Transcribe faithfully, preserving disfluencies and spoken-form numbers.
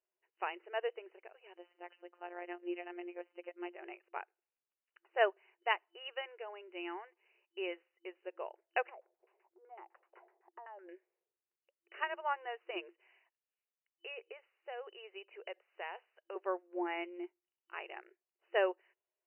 find some other things like, oh, yeah, this is actually clutter. I don't need it. I'm going to go stick it in my donate spot. So that even going down is is the goal. Okay, next. Um, kind of along those things. It is so easy to obsess over one item. So